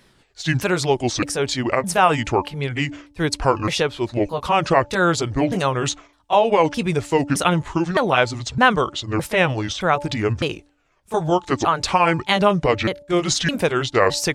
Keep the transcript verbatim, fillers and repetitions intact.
Steamfitter's Local six oh two adds value to our community through its partnerships with local contractors and building owners, all while keeping the focus on improving the lives of its members and their families throughout the D M V. For work that's on time and on budget, go to steamfitters dash six